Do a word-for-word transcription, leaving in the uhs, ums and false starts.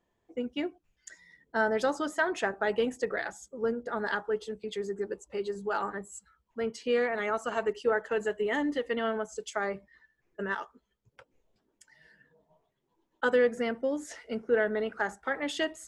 Thank you. Uh, there's also a soundtrack by Gangsta Grass linked on the Appalachian Futures exhibits page as well. And it's linked here. And I also have the Q R codes at the end if anyone wants to try them out. Other examples include our many class partnerships,